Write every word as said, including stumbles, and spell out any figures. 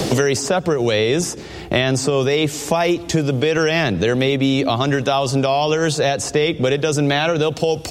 very separate ways, and so they fight to the bitter end. There may be one hundred thousand dollars at stake, but it doesn't matter. They'll pull